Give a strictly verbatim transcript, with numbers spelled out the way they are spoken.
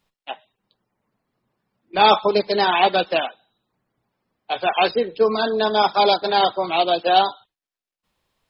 ما خلقنا عبثا أفحسبتم أنما خلقناكم عبثا